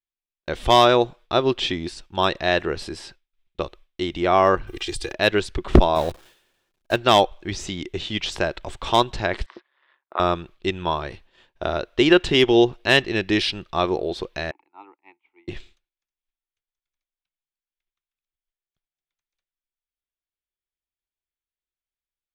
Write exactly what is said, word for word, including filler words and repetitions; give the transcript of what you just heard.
a file. I will choose my addresses dot A D R, which is the address book file. And now we see a huge set of contacts um, in my uh, data table. And in addition, I will also add another entry